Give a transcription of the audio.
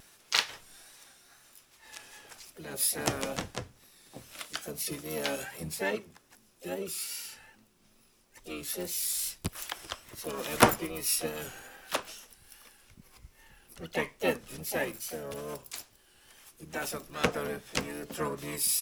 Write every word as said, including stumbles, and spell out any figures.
Let's uh, consider inside, guys. Cases. So everything is uh, protected inside. So it doesn't matter if you throw this